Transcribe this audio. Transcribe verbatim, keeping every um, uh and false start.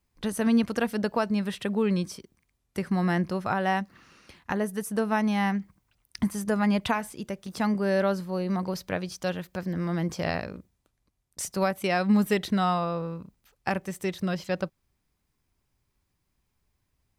czasami nie potrafię dokładnie wyszczególnić tych momentów, ale, ale zdecydowanie, zdecydowanie czas i taki ciągły rozwój mogą sprawić to, że w pewnym momencie sytuacja muzyczno-artystyczno-światowa